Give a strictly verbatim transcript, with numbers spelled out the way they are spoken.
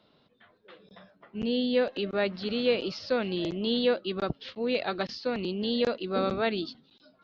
n'iyo ibagiriye isoni, n'iyo ibapfuye agasoni, n'iyo ibababariye